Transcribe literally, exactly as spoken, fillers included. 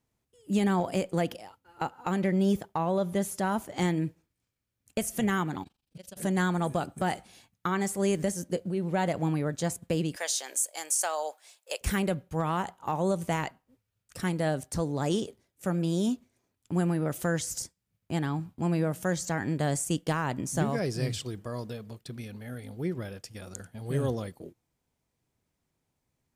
you know, it like uh, underneath all of this stuff. And it's phenomenal. It's a phenomenal book. But honestly, this is we read it when we were just baby Christians. And so it kind of brought all of that kind of to light for me when we were first, you know, when we were first starting to seek God. And so you guys actually borrowed that book to me and Mary, and we read it together, and we yeah. were like,